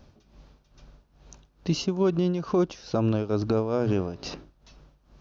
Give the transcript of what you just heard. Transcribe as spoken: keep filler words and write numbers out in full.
ты сегодня не хочешь со мной разговаривать